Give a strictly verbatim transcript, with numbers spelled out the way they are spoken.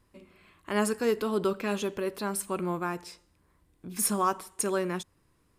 A na základe toho dokáže pretransformovať vzhľad celej našej